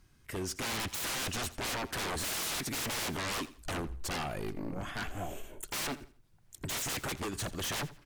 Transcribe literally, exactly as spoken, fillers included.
Because Game of Thrones just broke us. It's going to be a great old time. Wow. Um, just very quickly at the top of the show,